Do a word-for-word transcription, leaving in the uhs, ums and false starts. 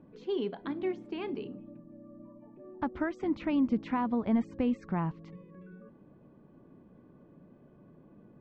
Achieve understanding. A person trained to travel in a spacecraft.